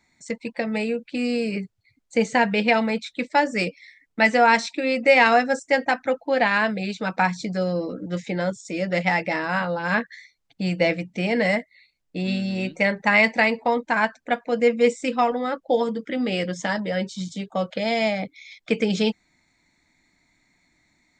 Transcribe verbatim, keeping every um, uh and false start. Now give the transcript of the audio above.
Você fica meio que sem saber realmente o que fazer. Mas eu acho que o ideal é você tentar procurar mesmo a parte do, do financeiro, do R H lá, que deve ter, né? E Uhum. tentar entrar em contato para poder ver se rola um acordo primeiro, sabe? Antes de qualquer. Porque tem gente